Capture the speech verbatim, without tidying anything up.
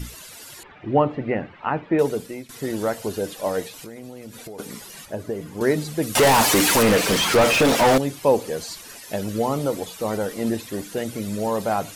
Once again, I feel that these prerequisites are extremely important as they bridge the gap between a construction-only focus and one that will start our industry thinking more about